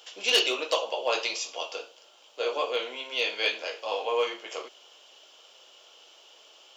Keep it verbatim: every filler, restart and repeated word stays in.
usually they only talk about what I think is important. Like what when me me and Van like uh why why we break up.